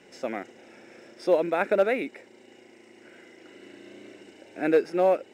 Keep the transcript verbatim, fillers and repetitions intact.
summer. So I'm back on a bike. And it's not